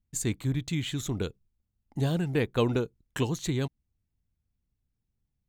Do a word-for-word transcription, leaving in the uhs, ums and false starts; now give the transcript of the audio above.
security issues ഉണ്ട്, ഞാൻ എന്റെ അക്കൗണ്ട് ക്ലോസ് ചെയ്യാൻ